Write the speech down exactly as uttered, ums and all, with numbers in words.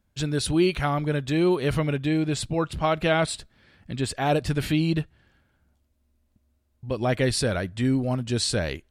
this week how I'm going to do, if I'm going to do this sports podcast and just add it to the feed. But like I said, I do want to just say,